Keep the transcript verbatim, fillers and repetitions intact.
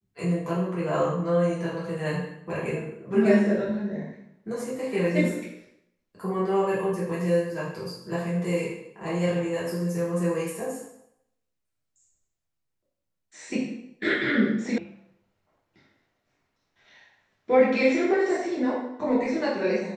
En entorno privado, no editarlo general, para que Y porque hacerlo en general. ¿no sientes que a Sí, veces, porque como no va a haber consecuencias de sus actos, la gente haría realidad sus deseos más egoístas? sí. Sí. Porque el ser humano es así, ¿no? Como que es su naturaleza.